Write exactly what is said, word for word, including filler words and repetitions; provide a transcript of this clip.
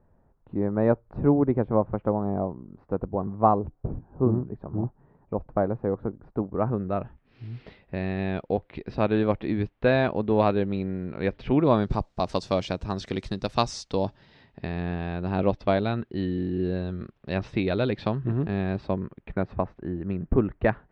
men jag tror det kanske var första gången jag stötte på en valphund mm. liksom. Mm. Rottweilers är också stora hundar. Mm. Eh, och så hade vi varit ute och då hade min, jag tror det var min pappa, fått för sig att han skulle knyta fast då eh, den här rottweilern i, i en sele liksom, mm. eh, som knöts fast i min pulka